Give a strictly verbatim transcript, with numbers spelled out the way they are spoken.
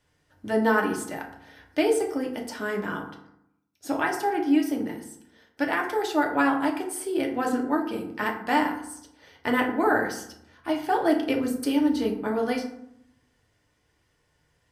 The naughty step, basically a timeout. So I started using this, but after a short while I could see it wasn't working at best, and at worst, I felt like it was damaging my relationship.